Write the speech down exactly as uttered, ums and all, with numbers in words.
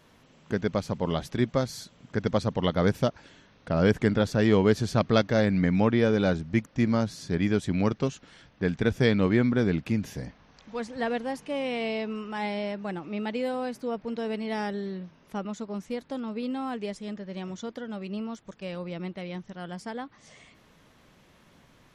¿Qué te pasa por las tripas? ¿Qué te pasa por la cabeza cada vez que entras ahí o ves esa placa en memoria de las víctimas, heridos y muertos del trece de noviembre del quince? Pues la verdad es que, eh, bueno, mi marido estuvo a punto de venir al famoso concierto, no vino, al día siguiente teníamos otro, no vinimos porque obviamente habían cerrado la sala.